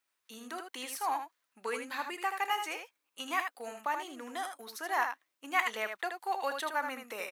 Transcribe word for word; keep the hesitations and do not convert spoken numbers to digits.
ᱤᱧ ᱫᱚ ᱛᱤᱥᱦᱚᱸ ᱵᱟᱹᱧ ᱵᱷᱟᱵᱤᱛ ᱟᱠᱟᱱᱟ ᱡᱮ ᱤᱧᱟᱹᱜ ᱠᱳᱢᱯᱟᱱᱤ ᱱᱩᱱᱟᱹᱜ ᱩᱥᱟᱹᱨᱟ ᱤᱧᱟᱹᱜ ᱞᱮᱯᱴᱚᱯ ᱠᱚ ᱚᱪᱚᱜᱟ ᱢᱮᱱᱛᱮ ᱾